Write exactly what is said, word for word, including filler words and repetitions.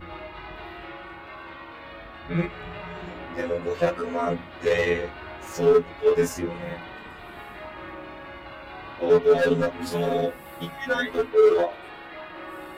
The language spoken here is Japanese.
んでもごひゃくまんって相当ですよね。相当あります。その、いけないところは